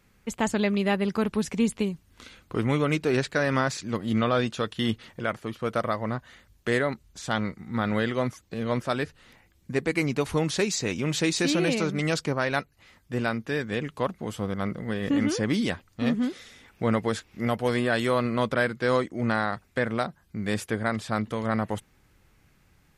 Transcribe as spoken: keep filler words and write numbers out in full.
esta solemnidad del Corpus Christi? Pues muy bonito, y es que además, y no lo ha dicho aquí el arzobispo de Tarragona, pero San Manuel González de pequeñito fue un seise, y un seise sí. son estos niños que bailan delante del Corpus o delante, eh, uh-huh. en Sevilla. ¿eh? Uh-huh. Bueno, pues no podía yo no traerte hoy una perla de este gran santo, gran apóstol.